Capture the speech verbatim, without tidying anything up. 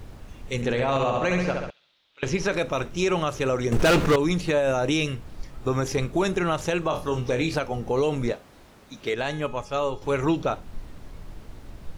Entregado a la prensa, precisa que partieron hacia la oriental provincia de Darién, donde se encuentra una selva fronteriza con Colombia y que el año pasado fue ruta